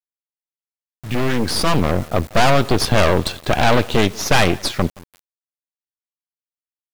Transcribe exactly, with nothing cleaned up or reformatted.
During summer, a ballot is held to allocate sites from